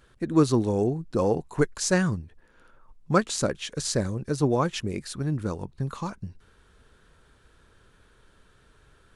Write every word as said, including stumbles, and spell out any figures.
It was a low, dull, quick sound, much such a sound as a watch makes when enveloped in cotton.